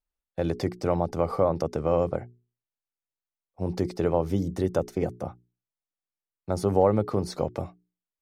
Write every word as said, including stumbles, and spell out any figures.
Eller tyckte de att det var skönt att det var över? Hon tyckte det var vidrigt att veta. Men så var det med kunskapen.